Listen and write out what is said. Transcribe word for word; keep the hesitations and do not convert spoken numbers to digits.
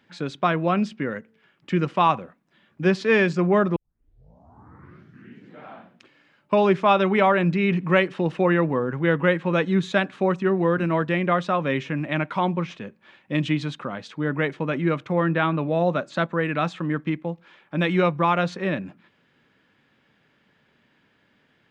us by one Spirit to the Father. This is the word of the Lord. Holy Father, we are indeed grateful for your word. We are grateful that you sent forth your word and ordained our salvation and accomplished it in Jesus Christ. We are grateful that you have torn down the wall that separated us from your people and that you have brought us in